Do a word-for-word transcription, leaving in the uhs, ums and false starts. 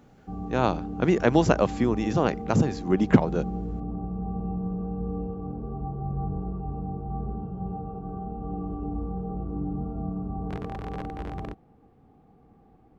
Yeah, I mean at most like a few only. It's not like last time it's really crowded.